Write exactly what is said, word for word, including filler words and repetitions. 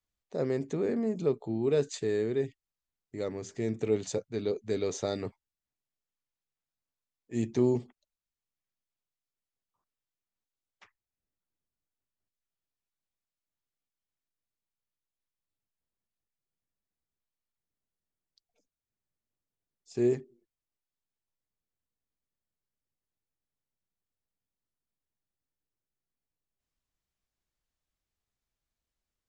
También tuve mis locuras, chévere. Digamos que dentro del sa- de lo, de lo sano. ¿Y tú? Sí.